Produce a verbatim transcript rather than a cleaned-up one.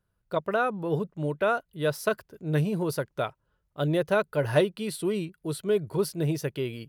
कपड़ा बहुत मोटा या सख्त नहीं हो सकता, अन्यथा कढ़ाई की सुई उसमें घुस नहीं सकेगी।